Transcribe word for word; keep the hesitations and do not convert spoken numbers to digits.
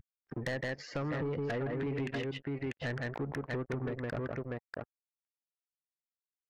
That that someday I will be rich and could go to Mecca.